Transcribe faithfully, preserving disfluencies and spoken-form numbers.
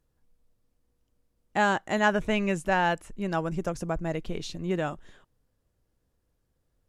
Uh, another thing is that, you know, when he talks about medication, you know,